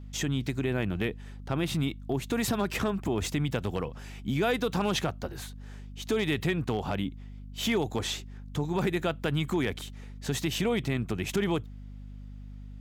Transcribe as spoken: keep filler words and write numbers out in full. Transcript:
一緒にいてくれないので、試しにお一人様キャンプをしてみたところ、意外と楽しかったです。一人でテントを張り、火を起こし、特売で買った肉を焼き、そして広いテントで一人ぼっち。